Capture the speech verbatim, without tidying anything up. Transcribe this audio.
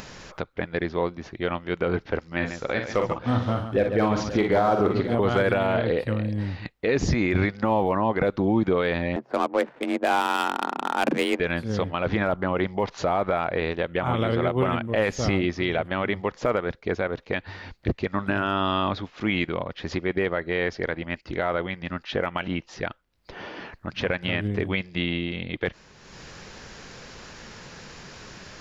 a prendere i soldi se io non vi ho dato il permesso, eh, insomma gli abbiamo spiegato che cosa era e eh, eh sì, il rinnovo, no, gratuito, e insomma poi è finita a ridere, sì. Insomma alla fine l'abbiamo rimborsata e gli abbiamo ah, chiuso l'abbonamento. Eh sì, sì, l'abbiamo rimborsata perché sai perché perché non ne ha usufruito, cioè si vedeva che si era dimenticata, quindi non c'era malizia, non c'era niente, quindi per